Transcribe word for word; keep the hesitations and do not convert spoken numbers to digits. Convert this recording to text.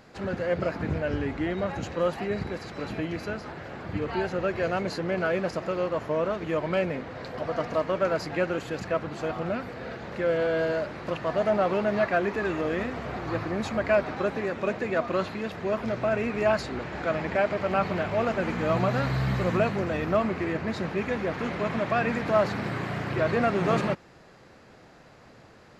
Έμπρακτη την αλληλεγγύη μας, τους πρόσφυγες και στις προσφύγισσες, οι οποίες εδώ και ενάμιση μήνα είναι σε αυτό το χώρο, διωγμένοι από τα στρατόπεδα συγκέντρωσης ουσιαστικά που τους έχουν και προσπαθώντας να βρουν μια καλύτερη ζωή. Διαφημίσουμε κάτι. Πρόκειται για πρόσφυγες που έχουν πάρει ήδη άσυλο, που κανονικά έπρεπε να έχουν όλα τα δικαιώματα που προβλέπουν οι νόμοι και οι διεθνείς συνθήκες για αυτούς που έχουν πάρει ήδη το άσυλο. Και αντί να τους δώσουμε